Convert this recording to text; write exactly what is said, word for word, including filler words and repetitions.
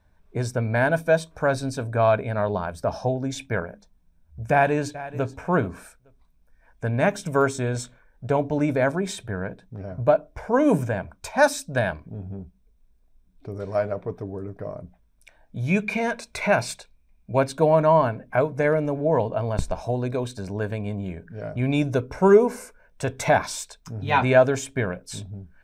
is the manifest presence of God in our lives, the Holy Spirit. That is the proof. The next verse is, don't believe every spirit, yeah. but prove them, test them. Mm-hmm. Do they line up with the Word of God? You can't test what's going on out there in the world unless the Holy Ghost is living in you. Yeah. You need the proof to test mm-hmm. yeah. the other spirits. Mm-hmm.